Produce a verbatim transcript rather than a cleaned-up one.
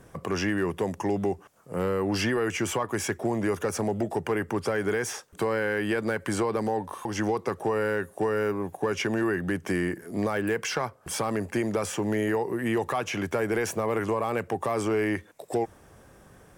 proživio u tom klubu, uh, uživajući u svakoj sekundi od kad sam obukao prvi put taj dres. To je jedna epizoda mog života koje, koje, koja će mi uvijek biti najljepša. Samim tim da su mi i okačili taj dres na vrh dvorane pokazuje i koliko